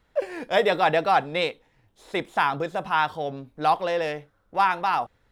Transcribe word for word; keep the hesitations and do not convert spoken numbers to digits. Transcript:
เฮ้ยเดี๋ยวก่อนเดี๋ยวก่อนนี่สิบสามพฤษภาคมล็อกเลยเลยว่างเปล่า